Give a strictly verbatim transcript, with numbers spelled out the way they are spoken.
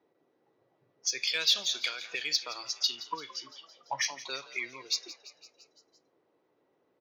Ses créations se caractérisent par un style poétique, enchanteur et humoristique.